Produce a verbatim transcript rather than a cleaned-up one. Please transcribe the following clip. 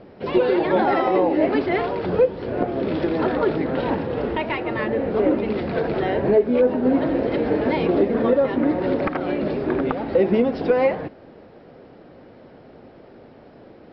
Hoe is het? Goed. Oh, goed. Ga kijken naar de doelpunten. Nee, hier alsjeblieft. Nee, ik vind het alsjeblieft. Even hier met z'n tweeën.